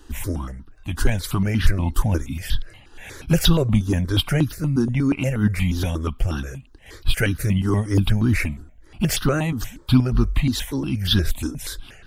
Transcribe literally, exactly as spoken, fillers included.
form the transformational twenties. Let's all begin to strengthen the new energies on the planet. Strengthen your intuition and strive to live a peaceful existence.